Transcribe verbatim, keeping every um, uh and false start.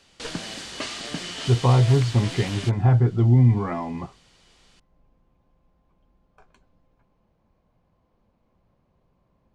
The five Wisdom Kings inhabit the Womb Realm.